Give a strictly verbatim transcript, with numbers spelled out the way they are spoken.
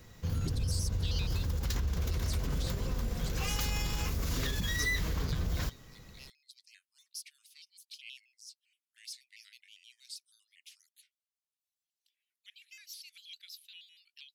When you guys see the Lucasfilm El